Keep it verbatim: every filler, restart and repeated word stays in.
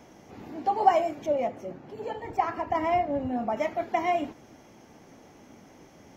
তবু বাইরে চলে যাচ্ছে। কি জন্য চা খাতা হয়, বাজার করতে হয়।